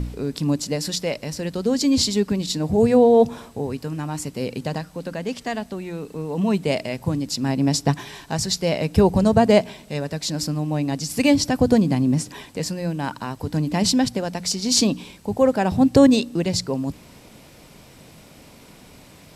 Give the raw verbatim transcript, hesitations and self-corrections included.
気持ちで、そしてそれと同時に四十九日の法要を営ませていただくことができたらという思いで今日参りました。そして今日この場で私のその思いが実現したことになります。でそのようなことに対しまして私自身心から本当に嬉しく思って